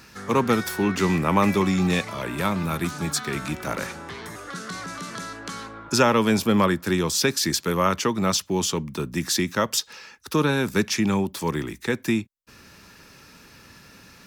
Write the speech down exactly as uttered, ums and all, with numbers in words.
Robert Fulghum na mandolíne a ja na rytmickej gitare. Zároveň sme mali trio sexy speváčok na spôsob The Dixie Cups, ktoré väčšinou tvorili Katy,